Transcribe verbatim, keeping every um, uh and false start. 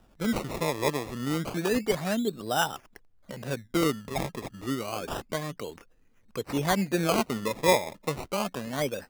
Then she saw Rubble and she raised her hand and laughed, and her big, black blue eyes sparkled. But she hadn't been laughing before, or sparkling either.